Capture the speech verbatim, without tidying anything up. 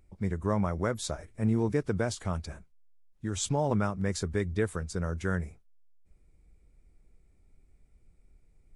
me to grow my website, and you will get the best content. Your small amount makes a big difference in our journey.